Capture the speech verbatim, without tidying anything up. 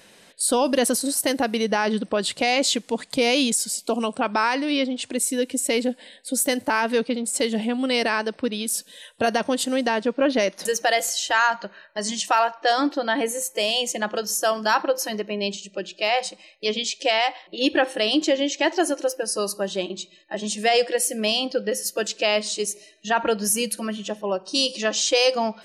sobre essa sustentabilidade do podcast, porque é isso, se tornou um trabalho e a gente precisa que seja sustentável, que a gente seja remunerada por isso, para dar continuidade ao projeto. Às vezes parece chato, mas a gente fala tanto na resistência, na produção da produção independente de podcast, e a gente quer ir para frente, e a gente quer trazer outras pessoas com a gente. A gente vê aí o crescimento desses podcasts já produzidos, como a gente já falou aqui, que já chegam